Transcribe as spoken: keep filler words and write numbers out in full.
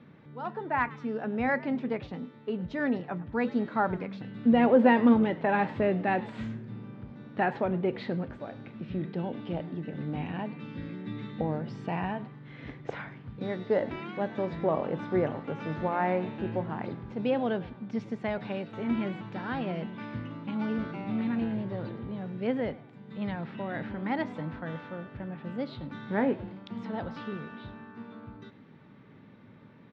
Welcome back to American Tradiction, a journey of breaking carb addiction. That was that moment that I said, that's, that's what addiction looks like. If you don't get either mad or sad, sorry, you're good. Let those flow. It's real. This is why people hide. To be able to just to say, okay, it's in his diet, and we, we may not even need to, you know, visit, you know, for for medicine, for, for from a physician. Right. So that was huge.